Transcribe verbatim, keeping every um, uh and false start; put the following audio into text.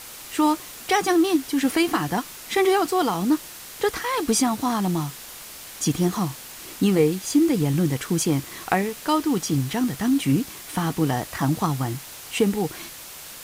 说炸酱面就是非法的，甚至要坐牢呢，这太不像话了嘛。几天后，因为新的言论的出现而高度紧张的当局发布了谈话文，宣布